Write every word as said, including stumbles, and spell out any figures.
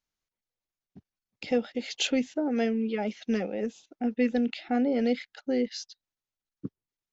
Cewch eich trwytho mewn iaith newydd a bydd yn canu yn eich clust.